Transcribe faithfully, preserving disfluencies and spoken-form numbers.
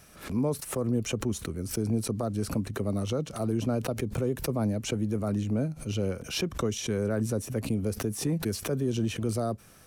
Most w formie przepustu, więc to jest nieco bardziej skomplikowana rzecz, ale już na etapie projektowania przewidywaliśmy, że szybkość realizacji takiej inwestycji jest wtedy, jeżeli się go za